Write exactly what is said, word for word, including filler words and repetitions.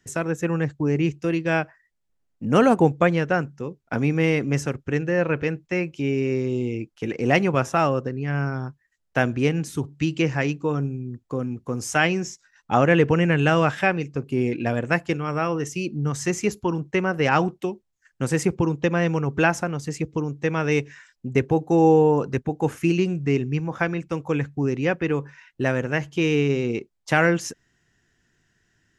A pesar de ser una escudería histórica, no lo acompaña tanto. A mí me, me sorprende de repente que, que el, el año pasado tenía también sus piques ahí con, con, con Sainz. Ahora le ponen al lado a Hamilton, que la verdad es que no ha dado de sí. No sé si es por un tema de auto, no sé si es por un tema de monoplaza, no sé si es por un tema de, de, poco, de poco feeling del mismo Hamilton con la escudería, pero la verdad es que Charles